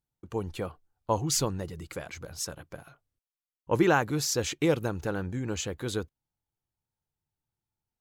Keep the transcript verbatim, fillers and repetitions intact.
pontja a huszonnegyedik versben szerepel. A világ összes érdemtelen bűnöse között